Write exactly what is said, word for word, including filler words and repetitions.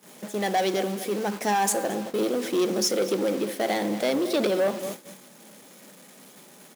da vedere un film a casa, tranquillo, film, serie tv indifferente, e mi chiedevo